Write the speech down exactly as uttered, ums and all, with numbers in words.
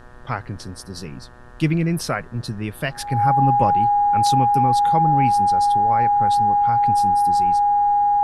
Parkinson's disease, giving an insight into the effects it can have on the body and some of the most common reasons as to why a person with Parkinson's disease